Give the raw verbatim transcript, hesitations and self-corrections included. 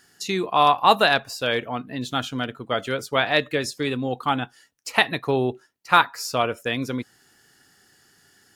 to our other episode on international medical graduates, where Ed goes through the more kind of technical tax side of things. And we